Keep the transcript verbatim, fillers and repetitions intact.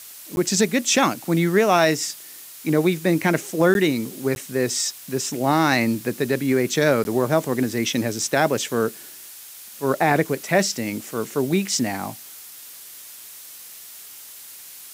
which is a good chunk when you realize, you know, we've been kind of flirting with this this line that the W H O, the World Health Organization, has established for for adequate testing for, for weeks now.